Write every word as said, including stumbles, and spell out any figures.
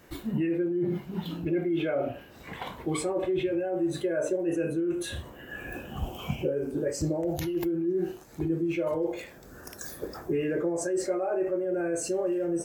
Il est venu, venu puis jeune, au Centre régional d'éducation des adultes euh, du Lac-Simon. Bienvenue, Ménobie-Jacques. Et le Conseil scolaire des Premières Nations et en